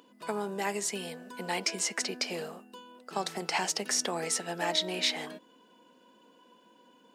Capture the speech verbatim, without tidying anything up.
from a magazine in nineteen sixty-two called Fantastic Stories of Imagination.